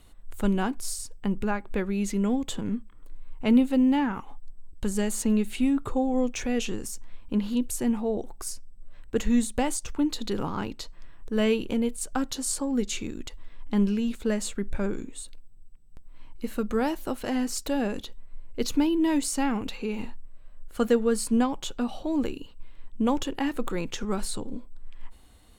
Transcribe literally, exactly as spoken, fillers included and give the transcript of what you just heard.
for nuts and blackberries in autumn, and even now possessing a few coral treasures in heaps and hawks, but whose best winter delight lay in its utter solitude and leafless repose. If a breath of air stirred, it made no sound here, for there was not a holly, not an evergreen to rustle,